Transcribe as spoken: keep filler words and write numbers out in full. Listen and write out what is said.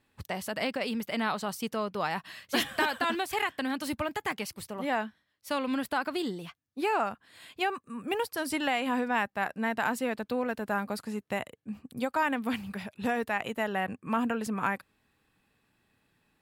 suhteessa, että eikö ihmiset enää osaa sitoutua. Ja siis tämä on myös herättänyt ihan tosi paljon tätä keskustelua. Yeah. Se on ollut minusta aika villiä. Joo. Joo, minusta se on silleen ihan hyvä, että näitä asioita tuuletetaan, koska sitten jokainen voi niinku löytää itselleen mahdollisimman aika